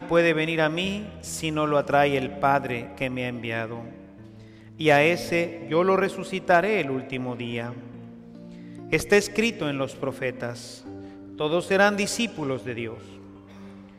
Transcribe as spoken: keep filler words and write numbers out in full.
puede venir a mí si no lo atrae el Padre que me ha enviado. Y a ese yo lo resucitaré el último día. Está escrito en los profetas: todos serán discípulos de Dios.